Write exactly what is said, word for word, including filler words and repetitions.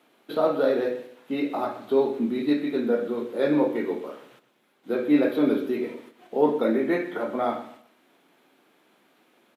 साफ जाहिर है कि जो बीजेपी के अंदर जो एन मौके के ऊपर जबकि इलेक्शन नजदीक है और कैंडिडेट अपना